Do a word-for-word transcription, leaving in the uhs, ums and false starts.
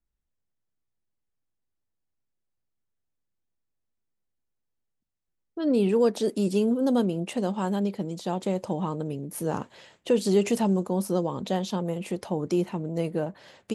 那你如果知已经那么明确的话，那你肯定知道这些投行的名字啊，就直接去他们公司的网站上面去投递他们那个